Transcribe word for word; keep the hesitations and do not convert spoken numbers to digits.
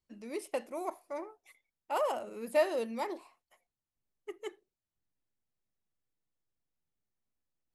دي مش هتروح، فاهم؟ اه، بسبب الملح.